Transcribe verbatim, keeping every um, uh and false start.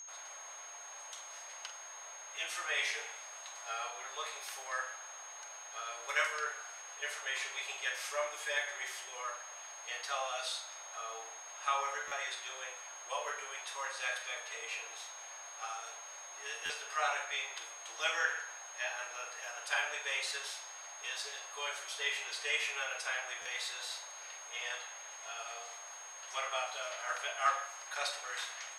Information. Uh, we're looking for uh, whatever information we can get from the factory floor and tell us uh, how everybody is doing, what we're doing towards expectations. Uh, is the product being delivered on a, on a timely basis? Is it going from station to station on a timely basis? And uh, what about uh, our, our customers